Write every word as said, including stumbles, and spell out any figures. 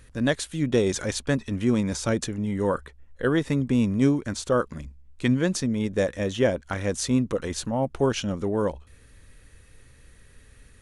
The next few days I spent in viewing the sights of New York, everything being new and startling, convincing me that as yet I had seen but a small portion of the world.